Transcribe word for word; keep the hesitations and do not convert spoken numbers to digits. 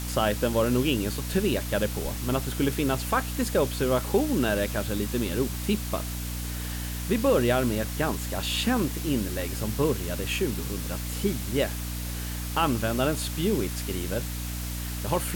sajten var det nog ingen så tvekade på, men att det skulle finnas faktiska observationer är kanske lite mer otippat. Vi börjar med ett ganska känt inlägg som började tjugohundratio. Användaren Spewitt skriver: "Jag har